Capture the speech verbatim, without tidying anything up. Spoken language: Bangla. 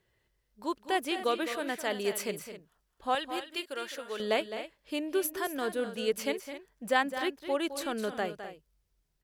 গুপ্তাজি গবেষণা চালিয়েছেন, ফলভিত্তিক রসগোল্লায় হিন্দুস্থান নজর দিয়েছেন যান্ত্রিক পরিচ্ছন্নতায়।